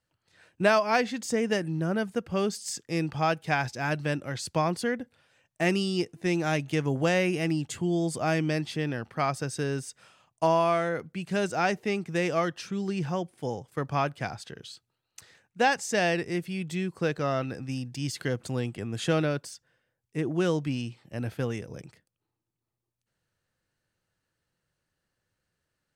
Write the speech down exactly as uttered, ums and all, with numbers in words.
Now, I should say that none of the posts in Podcast Advent are sponsored. Anything I give away, any tools I mention or processes are because I think they are truly helpful for podcasters. That said, if you do click on the Descript link in the show notes, it will be an affiliate link.